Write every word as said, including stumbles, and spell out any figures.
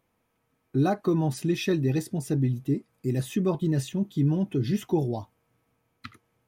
Là commence l'échelle des responsabilités et la subordination qui monte jusqu'au roi.